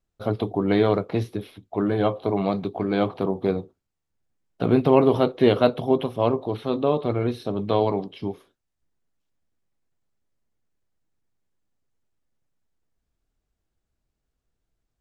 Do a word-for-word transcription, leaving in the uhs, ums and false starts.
دخلت الكلية وركزت في الكلية أكتر ومواد الكلية أكتر وكده. طب أنت برضو خدت خدت خطوة في حوار الكورسات دوت ولا لسه بتدور وبتشوف؟